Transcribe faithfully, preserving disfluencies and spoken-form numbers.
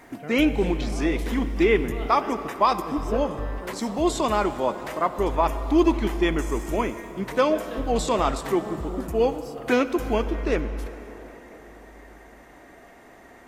Tem como dizer que o Temer está preocupado com o povo. Se o Bolsonaro vota para aprovar tudo que o Temer propõe, então o Bolsonaro se preocupa com o povo tanto quanto o Temer.